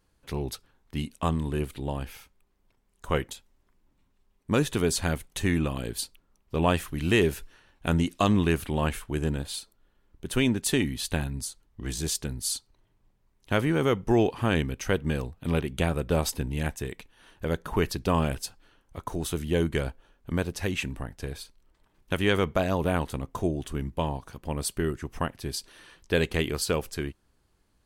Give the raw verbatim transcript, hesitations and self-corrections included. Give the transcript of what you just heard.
The Unlived Life. Quote, most of us have two lives, the life we live and the unlived life within us. Between the two stands resistance. Have you ever brought home a treadmill and let it gather dust in the attic? Ever quit a diet, a course of yoga, a meditation practice? Have you ever bailed out on a call to embark upon a spiritual practice, dedicate yourself to